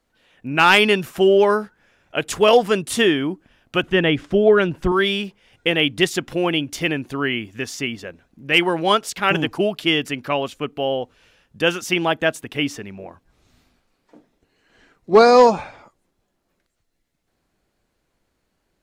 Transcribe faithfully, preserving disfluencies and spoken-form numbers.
nine and four, a twelve and two, but then a four and three and a disappointing ten and three this season. They were once kind of the cool kids in college football. Doesn't seem like that's the case anymore. Well,